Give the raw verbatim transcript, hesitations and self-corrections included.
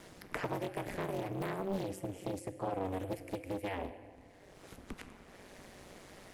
Cafodd ei garcharu am naw mis yn llys y Goron ar Wyddgrug ddydd Iau.